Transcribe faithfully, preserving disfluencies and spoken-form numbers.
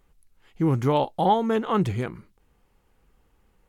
He will draw all men unto him.